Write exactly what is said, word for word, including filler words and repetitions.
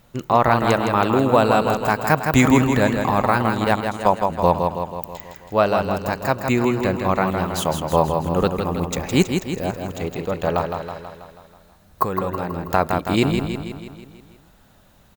orang yang malu, wala mutakabbirun dan orang yang sombong. Wala mutakabbirun dan orang yang sombong. Menurut Imam Mujahid, ya, Mujahid itu adalah golongan tabi'in